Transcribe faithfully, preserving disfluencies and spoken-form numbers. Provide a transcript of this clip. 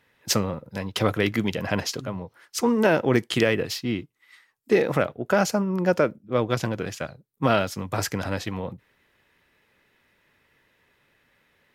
その何キャバクラ行くみたいな話とかもそんな俺嫌いだし、でほらお母さん方はお母さん方でさ、まあそのバスケの話も